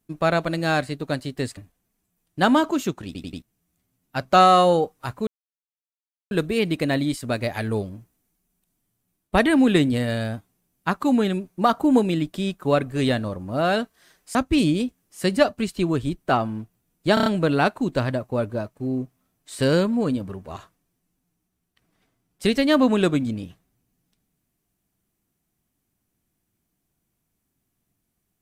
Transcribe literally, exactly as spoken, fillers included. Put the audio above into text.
para pendengar si tukang cerita sekarang. Nama aku Syukri. Atau aku lebih dikenali sebagai Along. Pada mulanya, aku, mem- aku memiliki keluarga yang normal. Tapi, sejak peristiwa hitam yang berlaku terhadap keluarga aku, semuanya berubah. Ceritanya bermula begini.